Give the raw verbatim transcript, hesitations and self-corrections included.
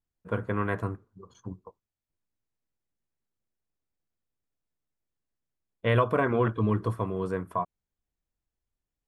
perché non è tanto conosciuto. E l'opera è molto molto famosa, infatti.